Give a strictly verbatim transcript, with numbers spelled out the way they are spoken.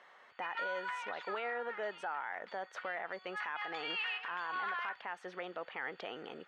That is like where the goods are. That's where everything's happening. Um, and the podcast is Rainbow Parenting, and you